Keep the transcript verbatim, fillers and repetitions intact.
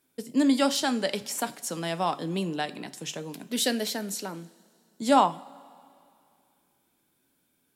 Nej, men jag kände exakt som när jag var i min lägenhet första gången. Du kände känslan? Ja.